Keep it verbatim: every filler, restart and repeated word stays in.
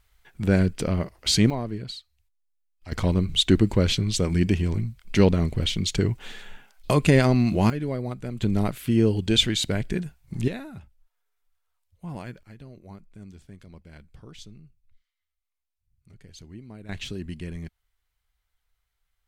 that uh, seem obvious. I call them stupid questions that lead to healing. Drill down questions too. Okay, um, why do I want them to not feel disrespected? Yeah. Well, I, I don't want them to think I'm a bad person. Okay, so we might actually be getting